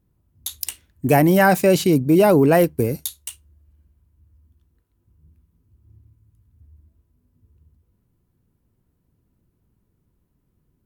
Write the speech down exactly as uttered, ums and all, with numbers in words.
Ganiya fẹ́ ṣe ìgbéyàwó láìpẹ́.